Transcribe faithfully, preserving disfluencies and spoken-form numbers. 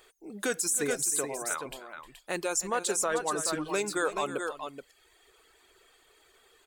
good to see him still around. And as much as I wanted to linger on the